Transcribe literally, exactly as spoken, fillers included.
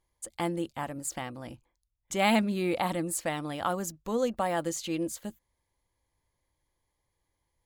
and the Addams Family. Damn you, Addams Family. I was bullied by other students for